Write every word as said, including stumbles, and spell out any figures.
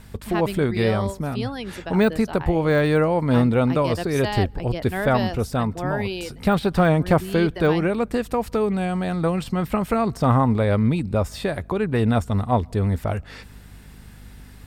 Två flugor i en smäll. Om jag tittar på vad jag gör av med under en dag så är det typ åttiofem procent mat. Kanske tar jag en kaffe ute och relativt ofta unnar jag mig en lunch, men framförallt så handlar jag middagskäk och det blir nästan alltid ungefär